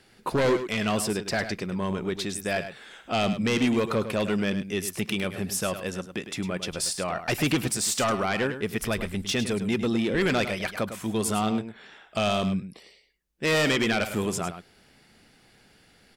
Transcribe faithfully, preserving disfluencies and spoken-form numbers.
quote and also the tactic in the moment, which is that um, maybe Wilco Kelderman is thinking of himself as a bit too much of a star. I think if it's a star rider, if it's like a Vincenzo Nibali or even like a Jakob Fuglsang, um, eh, maybe not a Fuglsang.